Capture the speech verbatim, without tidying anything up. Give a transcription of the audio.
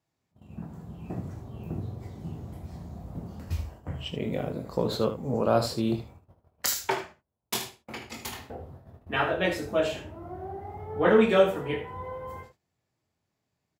Show you guys in close up what I see. Now that begs the question, where do we go from here?